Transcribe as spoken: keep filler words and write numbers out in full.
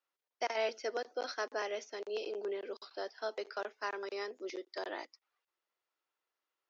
در ارتباط با خبررسانی اینگونه رخدادها به کارفرمایان وجود دارد.